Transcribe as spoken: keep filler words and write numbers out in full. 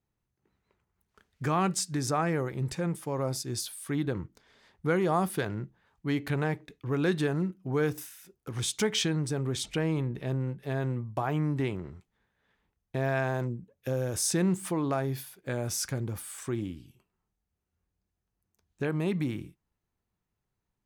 God's desire, intent for us is freedom. Very often, we connect religion with restrictions and restraint and, and binding, and a sinful life as kind of free. There may be